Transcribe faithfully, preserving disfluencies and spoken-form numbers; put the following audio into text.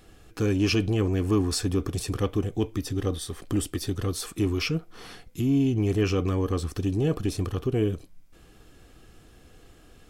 Это ежедневный вывоз идет при температуре от пяти градусов, плюс пяти градусов и выше, и не реже одного раза в три дня при температуре